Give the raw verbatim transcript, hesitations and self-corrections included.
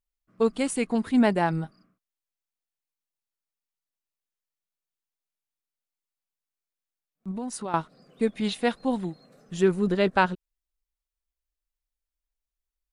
Ok, c'est compris, madame. Bonsoir. Que puis-je faire pour vous? Je voudrais parler.